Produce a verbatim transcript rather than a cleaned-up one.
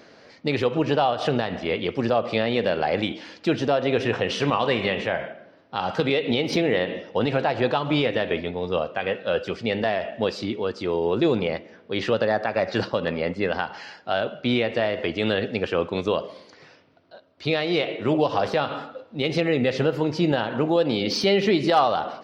那个时候不知道圣诞节，也不知道平安夜的来历，就知道这个是很时髦的一件事儿啊，特别年轻人。我那时候大学刚毕业，在北京工作，大概呃九十年代末期，我九六年，我一说大家大概知道我的年纪了哈。呃，毕业在北京的那个时候工作，呃，平安夜如果好像年轻人里面什么风气呢？如果你先睡觉了，